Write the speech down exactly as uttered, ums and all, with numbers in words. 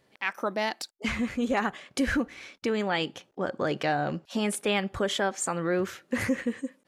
acrobat. Yeah, do doing like what, like um handstand push-ups on the roof.